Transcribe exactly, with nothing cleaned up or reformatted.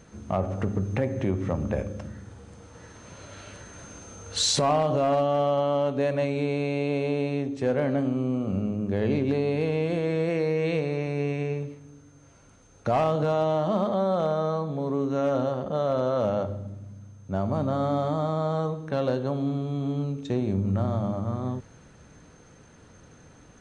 or to protect you from death. சாகாதனையே சரணங்களிலே காகா முருகா நமனார் கலகம் செய்யும் நான்